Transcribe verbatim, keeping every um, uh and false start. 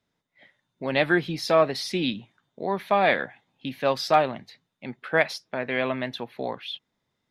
Whenever he saw the sea, or fire, he fell silent, impressed by their elemental force.